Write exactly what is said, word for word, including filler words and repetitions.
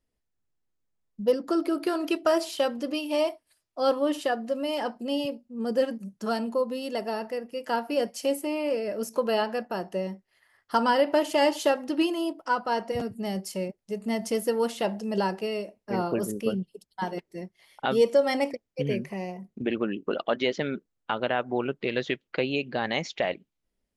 बिल्कुल, क्योंकि उनके पास शब्द भी है और वो शब्द में अपनी मधुर ध्वन को भी लगा करके काफी अच्छे से उसको बयां कर पाते हैं। हमारे पास शायद शब्द भी नहीं आ पाते हैं उतने अच्छे, जितने अच्छे से वो शब्द मिला के अ, बिल्कुल उसकी बिल्कुल। गीत बना देते हैं। अब ये तो मैंने करके देखा है। हम्म बिल्कुल बिल्कुल। और जैसे म- अगर आप बोलो टेलर स्विफ्ट का ही एक गाना है स्टाइल,